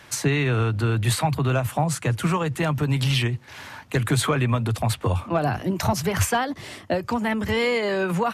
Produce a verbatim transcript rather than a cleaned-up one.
C'est euh, de, du centre de la France qui a toujours été un peu négligé, quels que soient les modes de transport. Voilà, une transversale euh, qu'on aimerait euh, voir